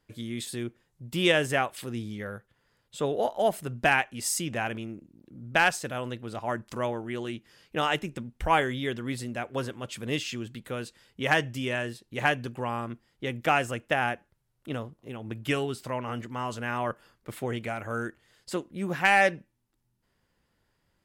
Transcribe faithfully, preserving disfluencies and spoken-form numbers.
like he used to. Diaz out for the year. So off the bat, you see that. I mean, Bassett, I don't think was a hard thrower, really. You know, I think the prior year, the reason that wasn't much of an issue was because you had Diaz, you had DeGrom, you had guys like that. You know, you know, McGill was throwing one hundred miles an hour before he got hurt. So you had